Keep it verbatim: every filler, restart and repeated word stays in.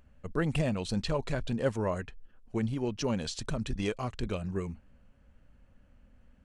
Bring candles and tell Captain Everard when he will join us to come to the octagon room.